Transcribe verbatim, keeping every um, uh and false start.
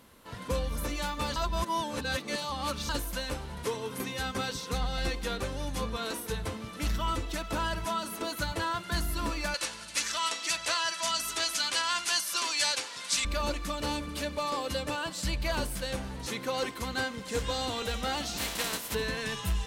بغزی همش با مولک آرشسته، بغزی همش راه گلومو بسته. میخوام که پرواز بزنم به سویت، میخوام که پرواز بزنم به سویت. چیکار کنم که بال من شکسته، چیکار کنم که بال من شکسته.